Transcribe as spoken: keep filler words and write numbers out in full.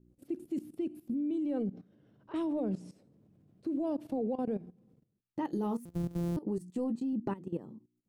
sixty-six million hours to walk for water. That last was Georgie Badial.